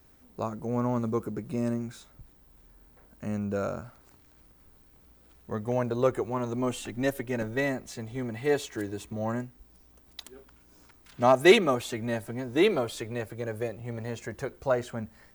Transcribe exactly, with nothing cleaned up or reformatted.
A lot going on in the book of Beginnings. And uh, we're going to look at one of the most significant events in human history this morning. Yep. Not the most significant. The most significant event in human history took place when